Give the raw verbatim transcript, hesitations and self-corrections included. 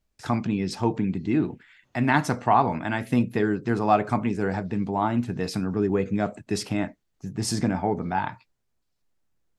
company is hoping to do. And that's a problem. And I think there, there's a lot of companies that have been blind to this and are really waking up that this can't, this is going to hold them back.